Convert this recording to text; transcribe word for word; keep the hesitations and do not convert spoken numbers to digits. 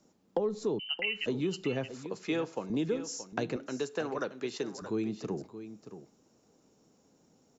Also, I used to have a fear for needles. I can understand what a patient is going through.